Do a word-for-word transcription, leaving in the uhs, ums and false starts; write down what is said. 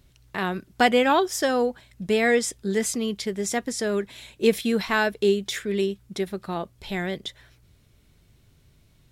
Um, but it also bears listening to this episode if you have a truly difficult parent